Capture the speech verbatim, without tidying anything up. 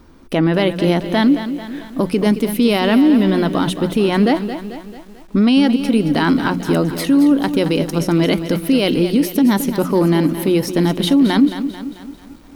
med verkligheten och identifiera mig med mina barns beteende med kryddan att jag tror att jag vet vad som är rätt och fel i just den här situationen för just den här personen,